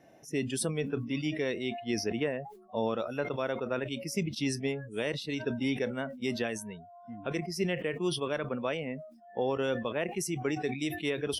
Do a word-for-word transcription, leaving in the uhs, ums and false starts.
से जिस्म में तब्दीली का एक ये ज़रिया है, और अल्लाह तबारक व तआला की किसी भी चीज़ में गैर शरई तब्दीली करना ये जायज़ नहीं। अगर किसी ने टैटूज़ वगैरह बनवाए हैं और बगैर किसी बड़ी तकलीफ के अगर